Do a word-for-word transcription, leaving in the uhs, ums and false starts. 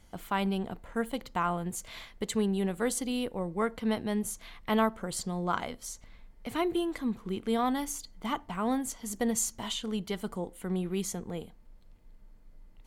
of finding a perfect balance between university or work commitments and our personal lives. If I'm being completely honest, that balance has been especially difficult for me recently.